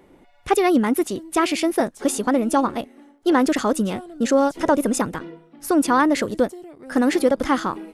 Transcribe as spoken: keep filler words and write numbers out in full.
他竟然隐瞒自己家世身份和喜欢的人交往嘞，一瞒就是好几年，你说他到底怎么想的？宋乔安的手一顿，可能是觉得不太好，